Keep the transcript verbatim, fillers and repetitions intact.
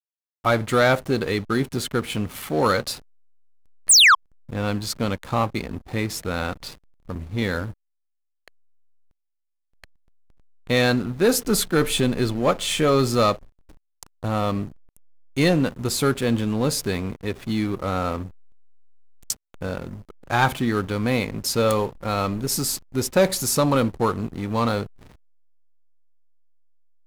I've drafted a brief description for it, and I'm just going to copy and paste that from here. And this description is what shows up um, in the search engine listing if you um, uh, after your domain. So um, this is this text is somewhat important. You want to